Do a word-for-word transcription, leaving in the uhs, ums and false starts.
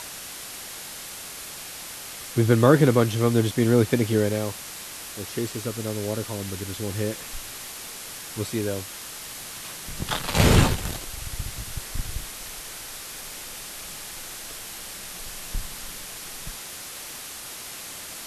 We've been marking a bunch of them. They're just being really finicky right now. They'll chase us up and down the water column, but they just won't hit. We'll see though.